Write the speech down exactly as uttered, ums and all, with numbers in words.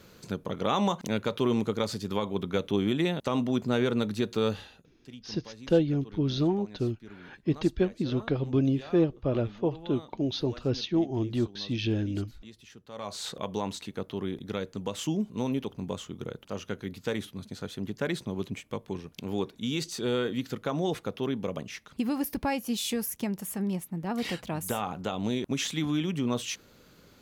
Программа, которую мы как раз эти два года готовили. Там будет, наверное, где-то... Cette taille imposante était permise aux carbonifères par la forte concentration en dioxygène. Есть еще Тарас Обламский, который играет на басу, но он не только на басу играет, так же, как и гитарист, у нас не совсем гитарист, но об этом чуть попозже. Вот. И есть э, Виктор Камолов, который барабанщик. И вы выступаете еще с кем-то совместно, да, в этот раз? Да, да, мы, мы счастливые люди, у нас